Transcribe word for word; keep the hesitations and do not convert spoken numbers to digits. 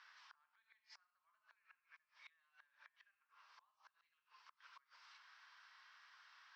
Advocate சார்ந்த வழக்கறிஞர்கள் அந்த கட்டிடங்களும் வாஸ்தகதிகளுக்கும் உட்பட்டிருக்கும்.